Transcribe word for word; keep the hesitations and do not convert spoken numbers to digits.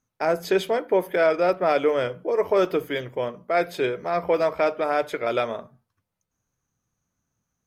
از چشمای پف کردت معلومه. برو خودتو فیلم کن بچه، من خودم ختم هرچی قلمم.